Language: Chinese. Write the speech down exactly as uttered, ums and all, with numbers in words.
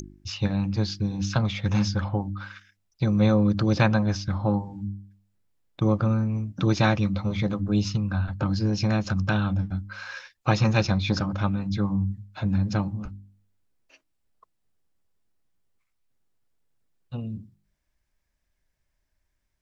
以前就是上学的时候，就没有多在那个时候多跟多加点同学的微信啊，导致现在长大了，发现再想去找他们就很难找了。嗯。